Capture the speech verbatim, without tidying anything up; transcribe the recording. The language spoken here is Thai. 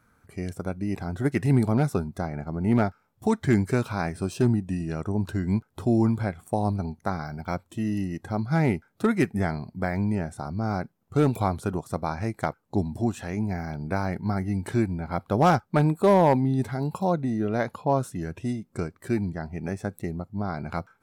Case Study ทางธุรกิจที่มีความน่าสนใจนะครับวันนี้มาพูดถึงเครือข่ายโซเชียลมีเดียรวมถึงทูลแพลตฟอร์มต่างๆนะครับที่ทำให้ธุรกิจอย่างแบงค์เนี่ยสามารถเพิ่มความสะดวกสบายให้กับกลุ่มผู้ใช้งานได้มากยิ่งขึ้นนะครับแต่ว่ามันก็มีทั้งข้อดีและข้อเสียที่เกิดขึ้นอย่างเห็นได้ชัดเจนมากๆนะครับ